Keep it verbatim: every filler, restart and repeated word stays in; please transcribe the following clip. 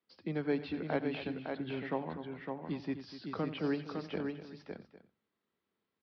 innovative addition to the genre is its contouring system.